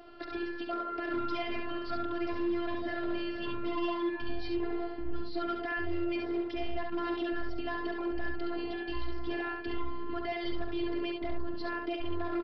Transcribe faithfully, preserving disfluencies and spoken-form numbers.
Parrucchiere, pozzatori, signora Salonesi, clienti, ci non sono tanti, messi in piedi al maggio una sfilata con tanto di giudici schierati, modelle sapientemente acconciate e parrucchiere.